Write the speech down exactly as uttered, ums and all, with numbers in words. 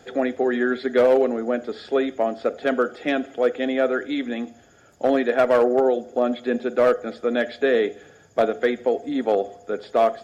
twenty-four years ago when we went to sleep on September tenth like any other evening, only to have our world plunged into darkness the next day by the fateful evil that stalks